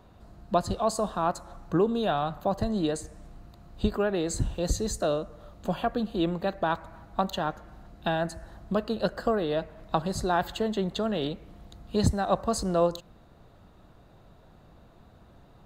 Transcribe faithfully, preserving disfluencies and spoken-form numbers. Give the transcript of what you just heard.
but he also had Blumia for ten years. He credits his sister for helping him get back on track and making a career of his life-changing journey. He is now a personal